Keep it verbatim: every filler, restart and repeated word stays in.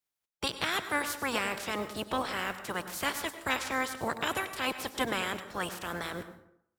The adverse reaction people have to excessive pressures or other types of demand placed on them.